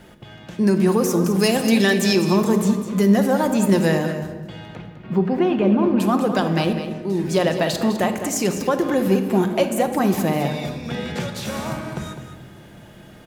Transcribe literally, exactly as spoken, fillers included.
Nos bureaux sont ouverts du lundi au vendredi de neuf heures à dix-neuf heures. Vous pouvez également nous joindre par mail ou via la page contact sur w w w point exa point f r.